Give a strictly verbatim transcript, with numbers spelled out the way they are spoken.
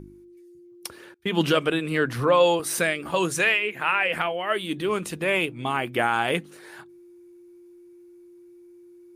People jumping in here. Dro saying, Jose, hi, how are you doing today, my guy?